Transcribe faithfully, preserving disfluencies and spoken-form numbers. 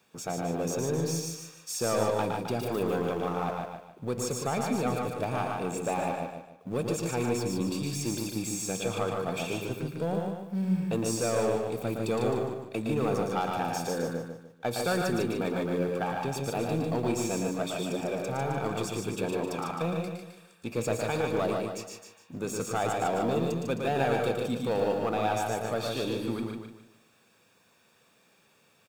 inside my listeners. So I definitely learned a lot. What surprised me off the bat is that what does kindness mean to you seems to be such a hard question for people. Mm. And so if I don't, and you know, as a podcaster, I've started to make it my regular practice, but I didn't always send the questions ahead of time. I would just give a general topic because I kind of liked the surprise element, but then I would get people, when I asked that question, who would